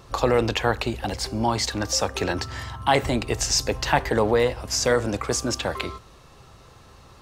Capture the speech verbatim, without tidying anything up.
colour in the turkey, and it's moist and it's succulent. I think it's a spectacular way of serving the Christmas turkey.